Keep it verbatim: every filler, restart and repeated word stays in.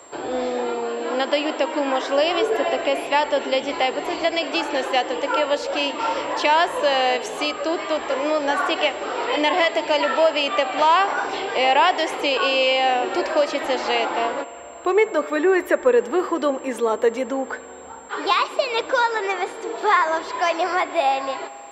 Надають таку можливість, це таке свято для дітей, бо це для них дійсно свято, такий важкий час, всі тут, тут ну, настільки енергетика любові і тепла, і радості, і тут хочеться жити. Помітно хвилюється перед виходом і Злата Дідук. Я ще ніколи не виступала в школі моделі.